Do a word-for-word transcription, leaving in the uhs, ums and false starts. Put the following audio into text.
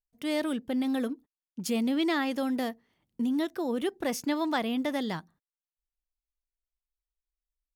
Software ഉൽപ്പന്നങ്ങളും genuine ആയതോണ്ട് നിങ്ങൾക്ക് ഒരു പ്രശ്നവും വരേണ്ടതല്ല.